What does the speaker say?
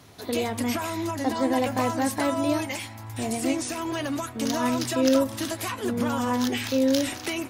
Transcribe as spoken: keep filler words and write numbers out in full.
चलिए आपने सबसे पहले फाइव बाई फाइव लिया, वन टू वन टू